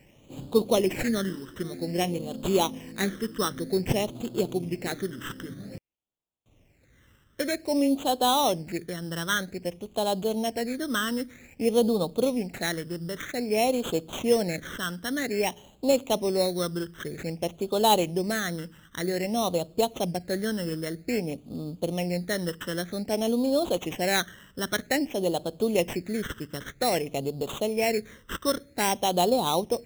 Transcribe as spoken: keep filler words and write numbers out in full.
col quale fino all'ultimo, con grande energia, ha effettuato concerti e ha pubblicato dischi. Ed è cominciata oggi e andrà avanti per tutta la giornata di domani il raduno provinciale dei bersaglieri, sezione Santa Maria, nel capoluogo abruzzese. In particolare domani alle ore nove a Piazza Battaglione degli Alpini, per meglio intenderci alla Fontana Luminosa, ci sarà la partenza della pattuglia ciclistica storica dei bersaglieri, scortata dalle auto